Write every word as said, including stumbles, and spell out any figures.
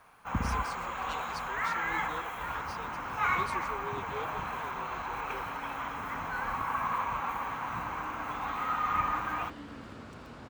Sixers are defensively good, if that makes sense. Pacers are really good, but they're really good.